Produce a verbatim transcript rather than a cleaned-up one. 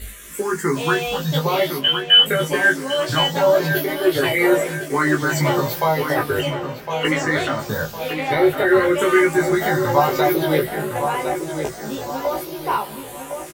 Forward to a great fucking July, to a great fucking out there. Don't fall on your fingers or hands while you're messing with those firecrackers. Stay safe out there. Now let's talk about what's up this weekend. The box office weekend.